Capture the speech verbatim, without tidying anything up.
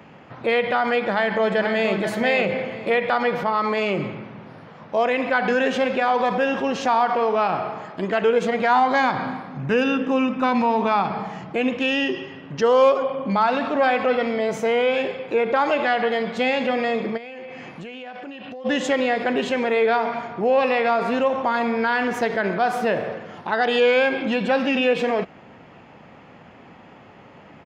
Atomic hydrogen में, किसमें? Atomic form में। और इनका ड्यूरेशन क्या होगा? बिल्कुल शॉर्ट होगा। इनका ड्यूरेशन क्या होगा? बिल्कुल कम होगा। इनकी जो मॉलिक्यूलर हाइड्रोजन में से एटॉमिक हाइड्रोजन चेंज होने में जो ये अपनी पोजीशन या कंडीशन में रहेगा वो लेगा ज़ीरो पॉइंट नाइन सेकंड बस। अगर ये ये जल्दी रिएक्शन हो